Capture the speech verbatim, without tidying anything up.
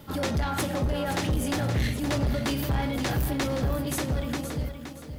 Your dog take away your peas, you know. You will never be fine enough, and you'll only somebody who's living.